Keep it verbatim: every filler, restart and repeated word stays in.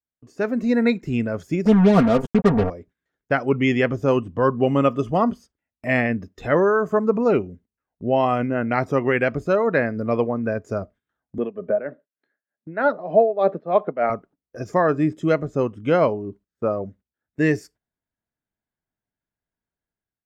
seventeen and eighteen of Season one of Superboy. That would be the episodes Bird Woman of the Swamps and Terror from the Blue. One not-so-great episode and another one that's a little bit better. Not a whole lot to talk about as far as these two episodes go, so this